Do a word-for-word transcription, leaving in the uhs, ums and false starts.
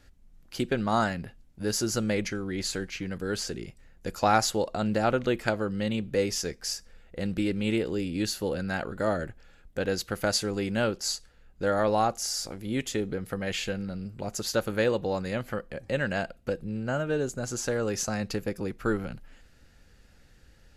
Keep in mind, this is a major research university. The class will undoubtedly cover many basics and be immediately useful in that regard, but as Professor Lee notes, there are lots of YouTube information and lots of stuff available on the inf- internet, but none of it is necessarily scientifically proven.